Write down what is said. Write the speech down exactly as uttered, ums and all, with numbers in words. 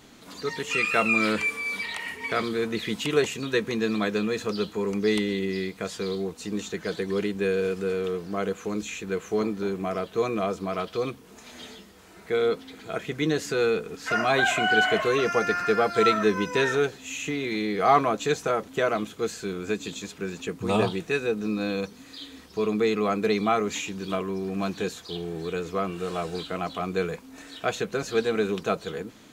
Totuși e cam, cam dificilă și nu depinde numai de noi sau de porumbei ca să obțin niște categorii de, de mare fond și de fond maraton, azi maraton. Că ar fi bine să, să mai ai și în crescătorie poate câteva perechi de viteză și anul acesta chiar am scos zece cincisprezece pui da. de viteză din porumbeii lui Andrei Maruș și din al lui Măntescu Răzvan de la Vulcana Pandele. Așteptăm să vedem rezultatele.